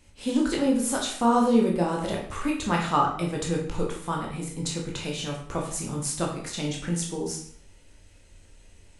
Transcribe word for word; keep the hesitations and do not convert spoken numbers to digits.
He looked at me with such fatherly regard that it pricked my heart ever to have poked fun at his interpretation of prophecy on stock exchange principles.